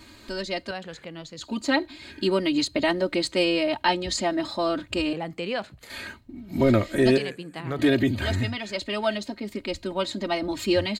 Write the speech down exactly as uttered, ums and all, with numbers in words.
todos y a todas los que nos escuchan y bueno, y esperando que este año sea mejor que el anterior. Bueno, no eh, tiene pinta. No tiene pinta. Los primeros días, pero bueno, esto quiere decir que esto igual es un tema de emociones